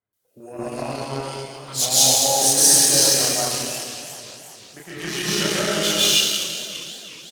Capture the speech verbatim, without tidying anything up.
One small